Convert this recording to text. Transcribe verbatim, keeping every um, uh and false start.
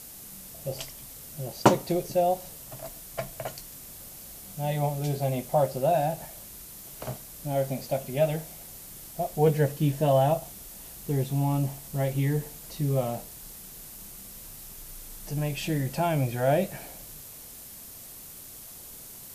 it'll, it'll stick to itself. Now you won't lose any parts of that. Now everything's stuck together. Oh, Woodruff key fell out. There's one right here to uh, to make sure your timing's right.